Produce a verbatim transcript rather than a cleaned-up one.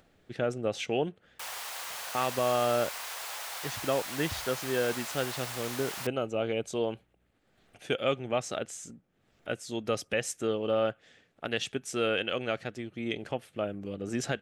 heißen das schon. Aber ich glaube nicht, dass wir die zweite Staffel von Vinland-Saga jetzt so für irgendwas als, als so das Beste oder an der Spitze in irgendeiner Kategorie im Kopf bleiben würde. Sie ist halt